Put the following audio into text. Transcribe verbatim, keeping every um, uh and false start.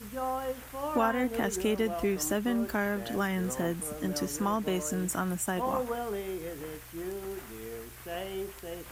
Water cascaded through seven carved lions' heads into small basins on the sidewalk.